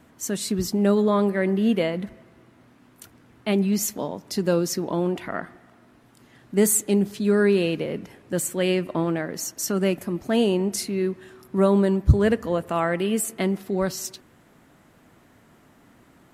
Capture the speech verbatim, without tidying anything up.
So she was no longer needed and useful to those who owned her. This infuriated the slave owners, so they complained to Roman political authorities and forced